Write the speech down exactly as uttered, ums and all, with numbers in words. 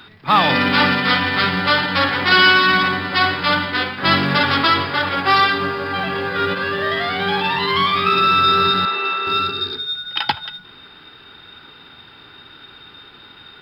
Powell.